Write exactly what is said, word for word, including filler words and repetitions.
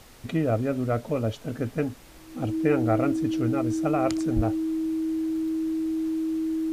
Historikoki abiadurako lasterketen artean garrantzitsuena bezala hartzen da.